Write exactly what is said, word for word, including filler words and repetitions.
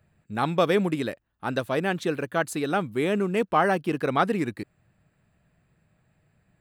நம்பவே முடியல! அந்த ஃபைனான்ஷியல் ரெக்கார்ட்ஸையெல்லாம் வேணும்னே பாழாக்கியிருக்கிற மாதிரி இருக்கு.